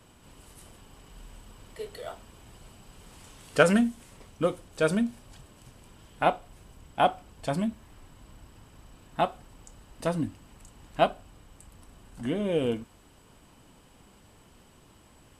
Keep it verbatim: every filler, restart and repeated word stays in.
Good girl. Jasmine? Look, Jasmine. Up, up, Jasmine. Up, Jasmine. Up. Good.